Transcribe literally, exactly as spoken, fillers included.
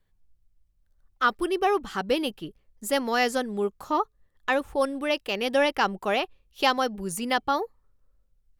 আপুনি বাৰু ভাবে নেকি যে মই এজন মূৰ্খ আৰু ফোনবোৰে কেনেদৰে কাম কৰে সেয়া মই বুজি নাপাওঁ?